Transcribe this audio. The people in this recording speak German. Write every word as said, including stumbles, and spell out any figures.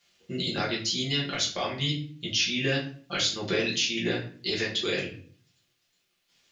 in Argentinien als Bambi, in Chile als Nobel Chile eventuell.